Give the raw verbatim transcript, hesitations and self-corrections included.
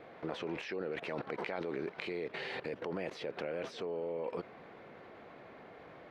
una soluzione, perché è un peccato che, che eh, Pomezia attraverso